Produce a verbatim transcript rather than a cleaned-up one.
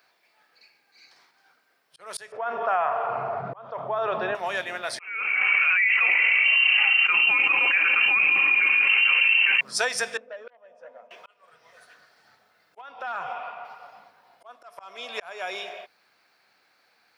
Yo no sé cuánta, cuántos cuadros tenemos hoy a nivel nacional. seiscientos setenta y dos me dice acá. ¿Cuántas, cuántas familias hay ahí